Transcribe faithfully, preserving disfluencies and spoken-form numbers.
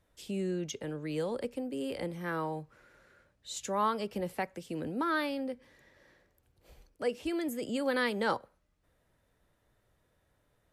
huge and real it can be and how strong it can affect the human mind. Like humans that you and I know.